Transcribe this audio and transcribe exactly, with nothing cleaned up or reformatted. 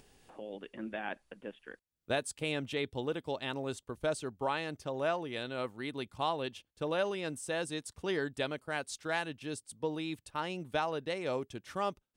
hold in that district. That's K M J political analyst Professor Brian Tellelian of Reedley College. Tellelian says it's clear Democrat strategists believe tying Valadao to Trump